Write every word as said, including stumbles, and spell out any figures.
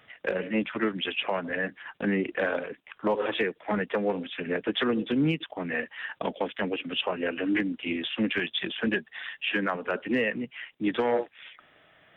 내주를 저는 아니 로카세 권의 정보를 쓸래 또 저런 좀 니트 권의 고스 정보 좀 처리할 렘림디 숨주지 순데 쉬나보다 되네 니도